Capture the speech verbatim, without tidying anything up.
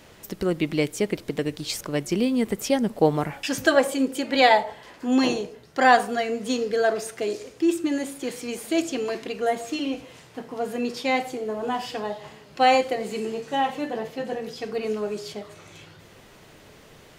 Вступила библиотекарь педагогического отделения Татьяна Комар. шестого сентября мы празднуем День белорусской письменности. В связи с этим мы пригласили такого замечательного нашего поэта-земляка Федора Федоровича Гуриновича.